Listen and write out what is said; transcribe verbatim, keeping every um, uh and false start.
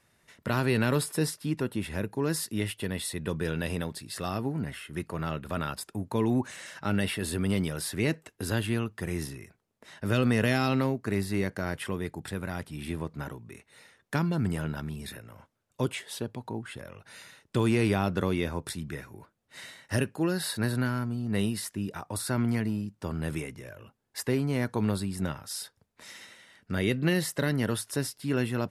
Právě na rozcestí totiž Herkules, ještě než si dobil nehynoucí slávu, než vykonal dvanáct úkolů a než změnil svět, zažil krizi. Velmi reálnou krizi, jaká člověku převrátí život na ruby. Kam měl namířeno? Oč se pokoušel? To je jádro jeho příběhu. Herkules, neznámý, nejistý a osamělý, to nevěděl. Stejně jako mnozí z nás. Na jedné straně rozcestí ležela